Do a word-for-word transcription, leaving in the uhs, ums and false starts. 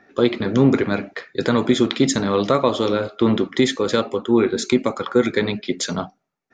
paikneb numbrimärk ja tänu pisut kitsenevale tagasole tundub disko sealtpoolt uurides kipakalt kõrge ning kitsana.